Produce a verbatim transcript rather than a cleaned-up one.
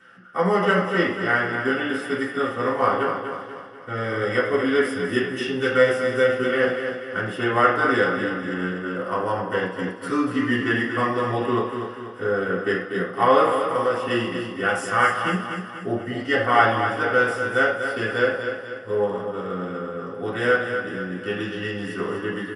Ama hocam şey, yani gönül istedikten sonra malum e, yapabilirsiniz. yetmişinde ben sizden şöyle, hani şey vardır ya, e, avam belki, tıl gibi delikanlı modu e, bekliyor. Ağır ama şey, yani sakin, o bilgi halinizde ben sizden şeyde, o, e, oraya e, geleceğinizi, öyle bir